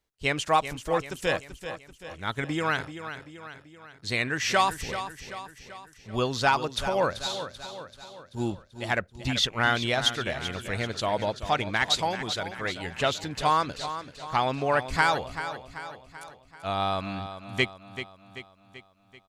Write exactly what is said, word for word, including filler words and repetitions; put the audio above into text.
Cam's dropped from fourth to fifth. Not going to be around. Xander Schauffele. Will Zalatoris, who had a decent round yesterday. You know, for him, it's all about putting. Max Homa's had a great year. Justin Thomas. Colin Morikawa. Um, Vic, Vic, Vic, Vic, Vic,